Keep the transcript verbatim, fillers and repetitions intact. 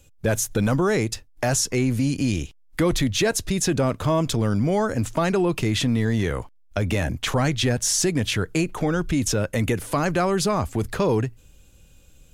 That's the number eight, S A V E. Go to jets pizza dot com to learn more and find a location near you. Again, try Jet's signature eight-corner pizza and get five dollars off with code